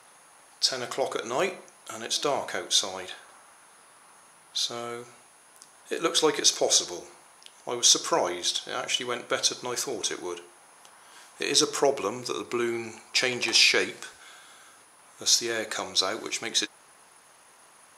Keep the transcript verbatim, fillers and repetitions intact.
ten o'clock at night and it's dark outside. So it looks like it's possible. I was surprised. It actually went better than I thought it would. It is a problem that the balloon changes shape as the air comes out, which makes it